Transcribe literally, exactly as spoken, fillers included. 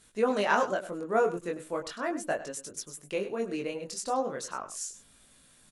The only outlet from the road within four times that distance was the gateway leading into Stolliver's house.